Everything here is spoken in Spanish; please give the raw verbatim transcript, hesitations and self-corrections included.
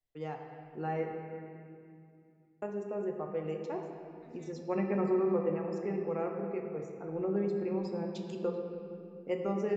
Ya, la de las estas de papel hechas y se Ujú. supone que nosotros lo teníamos que decorar porque pues algunos de mis primos eran chiquitos. Entonces